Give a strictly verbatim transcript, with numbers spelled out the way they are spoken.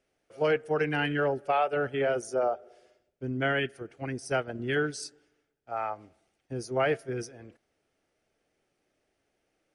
Floyd, forty-nine-year-old father. He has uh, been married for twenty-seven years. Um, his wife is in